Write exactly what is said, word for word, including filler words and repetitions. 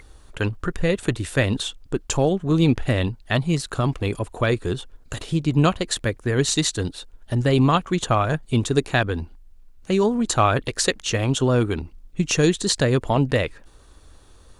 prepared for defence, but told William Penn and his company of Quakers that he did not expect their assistance, and they might retire into the cabin. They all retired except James Logan, who chose to stay upon deck.